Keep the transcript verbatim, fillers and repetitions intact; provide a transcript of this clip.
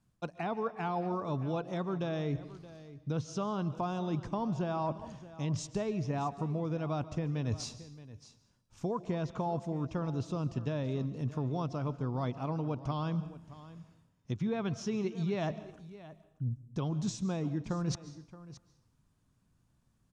whatever hour of whatever day, the sun finally comes out and stays out for more than about ten minutes. Forecast call for return of the sun today, and, and for once, I hope they're right. I don't know what time. If you haven't seen it yet, don't dismay. Your turn is...